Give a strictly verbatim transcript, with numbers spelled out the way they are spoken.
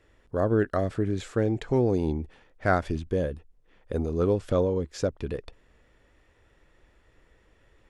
Robert offered his friend Toline half his bed, and the little fellow accepted it.